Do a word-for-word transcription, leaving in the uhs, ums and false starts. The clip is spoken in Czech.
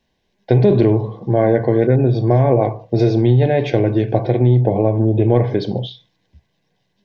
Tento druh má jako jeden z mála ze zmíněné čeledi patrný pohlavní dimorfismus.